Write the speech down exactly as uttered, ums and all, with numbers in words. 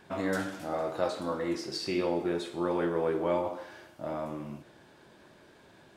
Here, uh, the customer needs to seal this really, really well. Um,